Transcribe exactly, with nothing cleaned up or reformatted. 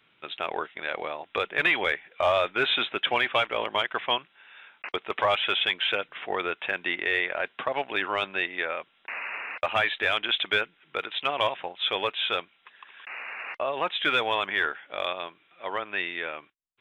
It's not working that well. But anyway, uh, this is the twenty-five dollar microphone with the processing set for the ten D A. I'd probably run the, uh, the highs down just a bit, but it's not awful. So let's um, uh, let's do that while I'm here. Um, I'll run the um,